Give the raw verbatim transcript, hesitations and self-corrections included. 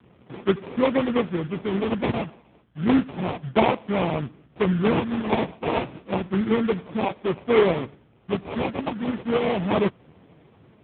It's still going to go through just a little bit of recap, background from where we left off at the end of chapter four. The children of Israel had a